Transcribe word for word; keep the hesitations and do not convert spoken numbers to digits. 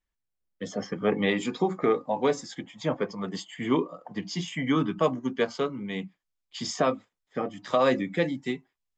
Mais ça, c'est vrai. Mais je trouve que, en vrai, c'est ce que tu dis. En fait, on a des studios, des petits studios de pas beaucoup de personnes, mais qui savent faire du travail de qualité.